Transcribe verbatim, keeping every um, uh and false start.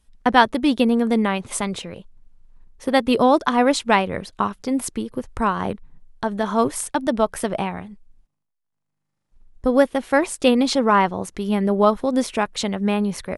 about the beginning of the ninth century, so that the old Irish writers often speak with pride of the hosts of the books of Aaron. But with the first Danish arrivals began the woeful destruction of manuscripts.